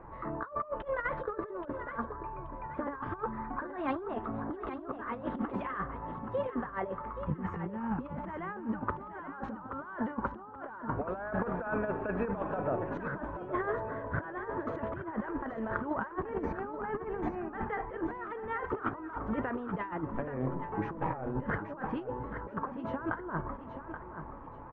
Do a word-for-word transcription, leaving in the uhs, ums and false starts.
أو ممكن معاكي جوز النص. صراحة الله يعينك يعينك عليكي فجأة كتير ببالك. يا سلام دكتورة ما شاء الله دكتورة. ولا بد أن نستجيب القدر. شخصتيها خلاص نشرتي لها دمها للمخلوقات. بدها تربع الناس معهم نقص فيتامين د. وشو الحل؟ خطوتي؟ خطوتي إن شاء الله.